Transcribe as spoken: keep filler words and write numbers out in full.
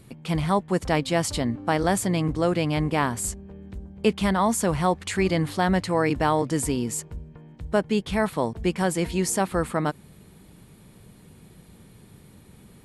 can help with digestion by lessening bloating and gas. It can also help treat inflammatory bowel disease. But be careful, because if you suffer from a